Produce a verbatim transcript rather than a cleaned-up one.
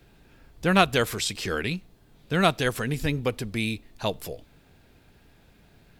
They're not there for security. They're not there for anything but to be helpful.